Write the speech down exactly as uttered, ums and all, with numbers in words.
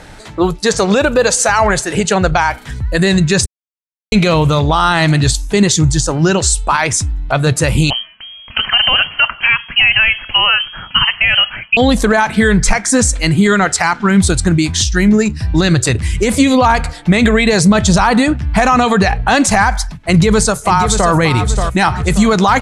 Just a little bit of sourness that hits you on the back, and then just mango, the lime, and just finish with just a little spice of the tahini. Only throughout here in Texas and here in our tap room, so it's gonna be extremely limited. If you like Mangarita as much as I do, head on over to Untapped and give us a five-star rating. Now, if you would like